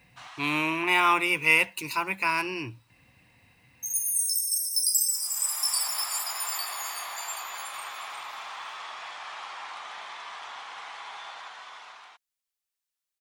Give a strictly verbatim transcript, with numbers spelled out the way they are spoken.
อืมไม่เอาดิเพชรกินข้าวด้วยกัน